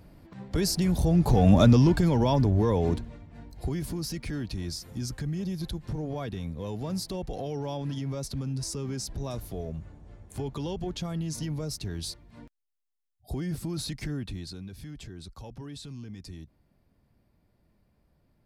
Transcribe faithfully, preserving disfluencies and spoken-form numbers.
Based in Hong Kong and looking around the world, Huifu Securities is committed to providing a one-stop all-round investment service platform for global Chinese investors. Huifu Securities and Futures Corporation Limited.